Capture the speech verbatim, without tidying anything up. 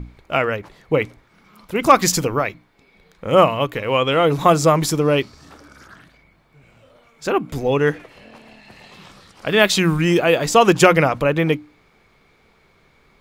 Alright, wait. Three o'clock is to the right. Oh, okay, well, there are a lot of zombies to the right. Is that a bloater? I didn't actually read... I, I saw the Juggernaut, but I didn't...